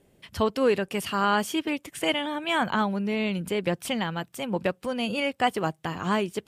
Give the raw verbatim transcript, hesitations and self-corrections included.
저도 이렇게 사십 일 특세를 하면 아 오늘 이제 며칠 남았지 뭐 몇 분의 일까지 왔다. 아 이제